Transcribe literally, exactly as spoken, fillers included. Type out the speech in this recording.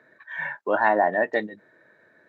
Bữa hai là nó training.